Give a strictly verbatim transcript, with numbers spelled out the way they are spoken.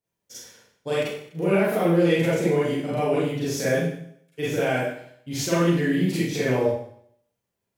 Like, what I found really interesting what you, about what you just said is that you started your YouTube channel